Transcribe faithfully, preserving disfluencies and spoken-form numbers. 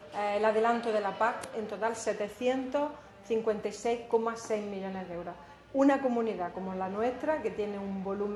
Eh, el adelanto de la P A C, en total setecientos cincuenta y seis coma seis millones de euros. Una comunidad como la nuestra, que tiene un volumen